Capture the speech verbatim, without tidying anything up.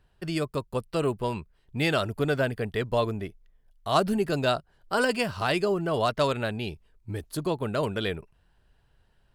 Library యొక్క కొత్త రూపం నేను అనుకున్నదానికంటే బాగుంది. ఆధునికంగా, అలాగే హాయిగా ఉన్న వాతావరణాన్ని మెచ్చుకోకుండా ఉండలేను.